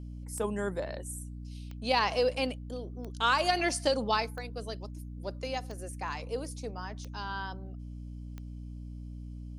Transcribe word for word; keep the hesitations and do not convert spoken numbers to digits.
so nervous. Yeah, it, and I understood why Frank was like, what the, what the F is this guy? It was too much. Um,